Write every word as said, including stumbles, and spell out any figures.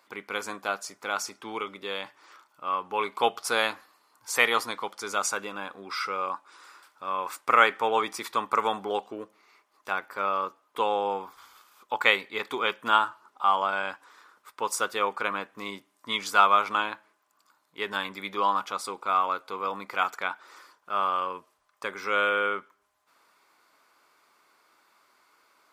pri prezentácii trasy Tour, kde boli kopce, seriózne kopce zasadené už v prvej polovici v tom prvom bloku, tak to, ok, je tu Etna, ale v podstate okrem Etny nič závažné. Jedna individuálna časovka, ale to veľmi krátka. Uh, takže